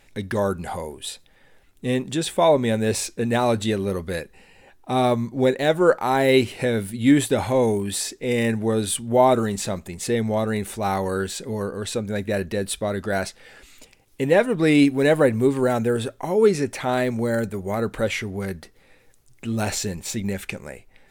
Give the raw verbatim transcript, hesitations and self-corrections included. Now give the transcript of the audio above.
a garden hose. And just follow me on this analogy a little bit. Um, whenever I have used a hose and was watering something, say I'm watering flowers or, or something like that, a dead spot of grass, inevitably, whenever I'd move around, there was always a time where the water pressure would lessen significantly.